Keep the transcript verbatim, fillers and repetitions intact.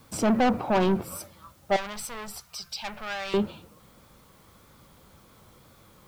simple points, bonuses to temporary